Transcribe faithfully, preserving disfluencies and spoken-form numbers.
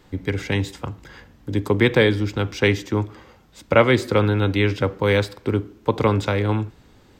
i pierwszeństwa. Gdy kobieta jest już na przejściu, z prawej strony nadjeżdża pojazd, który potrąca ją